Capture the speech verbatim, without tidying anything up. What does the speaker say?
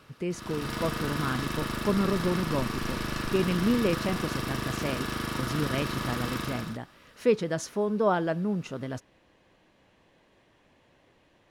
gigantesco in cotto romanico con rosone gotico, che nel millecentosettantasei, così recita la leggenda, fece da sfondo all'annuncio della